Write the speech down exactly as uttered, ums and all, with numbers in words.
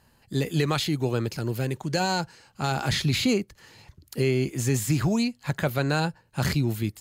למה שהיא גורמת לנו. והנקודה השלישית, זה זיהוי הכוונה החיובית.